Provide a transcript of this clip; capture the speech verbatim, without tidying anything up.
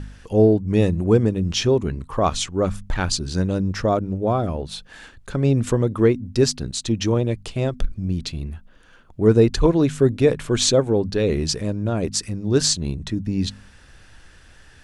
Old men, women, and children cross rough passes and untrodden wilds, coming from a great distance to join a camp meeting, where they totally forget for several days and nights in listening to these